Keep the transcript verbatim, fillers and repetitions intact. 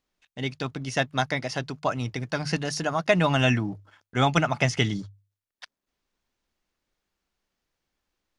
And then kita pergi sat, makan kat satu pot ni. Tengah-tengah sedap-sedap makan, diorang lalu. Diorang pun nak makan sekali.